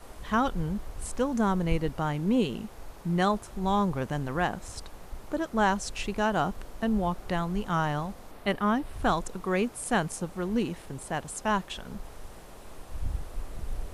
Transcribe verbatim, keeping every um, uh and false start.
Houghton, still dominated by me, knelt longer than the rest, but at last she got up and walked down the aisle, and I felt a great sense of relief and satisfaction.